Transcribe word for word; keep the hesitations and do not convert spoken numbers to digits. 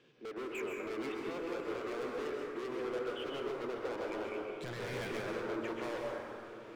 De hecho, he visto que probablemente viene una persona que conozca la máquina. ¡Qué alegría!